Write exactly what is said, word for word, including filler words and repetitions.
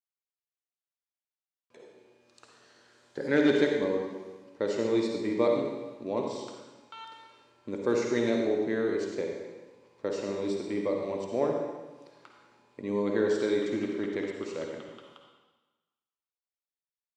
To enter the tick mode, press and release the B button once, and the first screen that will appear is tick. Press and release the B button once more, and you will hear a steady two to three ticks per second.